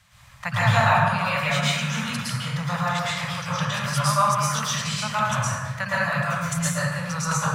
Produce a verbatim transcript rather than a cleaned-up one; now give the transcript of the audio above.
Takie laki pojawia się już w lipcu, kiedy wartość takiego rzeczy wzrosła o blisko trzydzieści dwa procent. Ten rekord niestety nie został